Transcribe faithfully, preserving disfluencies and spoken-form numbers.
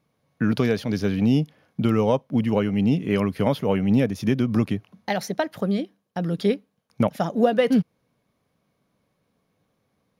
l'autorisation des États-Unis, de l'Europe ou du Royaume-Uni. Et en l'occurrence, le Royaume-Uni a décidé de bloquer. Alors, ce n'est pas le premier à bloquer. Non. Enfin, ou à mettre... Mmh.